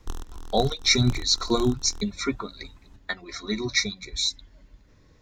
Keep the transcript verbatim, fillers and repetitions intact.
Only changes clothes infrequently and with little changes.